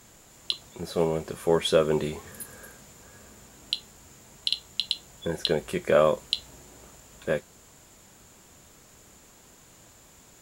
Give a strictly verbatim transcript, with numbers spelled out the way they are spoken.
This one went to four seventy. And it's going to kick out back.